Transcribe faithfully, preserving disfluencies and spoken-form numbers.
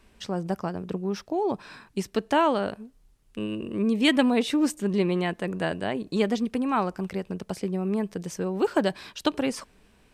шла с докладом в другую школу, испытала неведомое чувство для меня тогда, да, и я даже не понимала конкретно до последнего момента, до своего выхода, что происходит.